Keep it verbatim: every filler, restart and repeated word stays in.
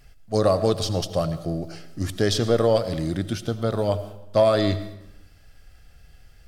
voidaan, voitaisiin nostaa niin kuin yhteisöveroa eli yritysten veroa tai